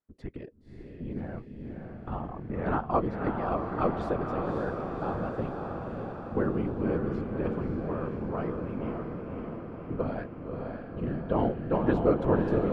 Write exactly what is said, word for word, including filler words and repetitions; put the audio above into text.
ticket, you know. Um, and I, obviously, yeah, I would just say the same word. Um, I think where we live is definitely more right leaning, but, but you know, don't don't just vote towards it.